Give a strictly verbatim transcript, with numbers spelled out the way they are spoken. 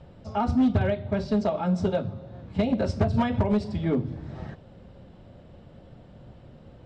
Ask me direct questions, I'll answer them. Okay, that's, that's my promise to you.